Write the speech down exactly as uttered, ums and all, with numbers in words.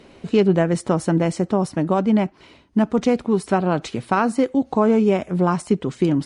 hiljadu devetsto osamdeset osme. godine na početku stvaralačke faze u kojoj je vlastitu filmsku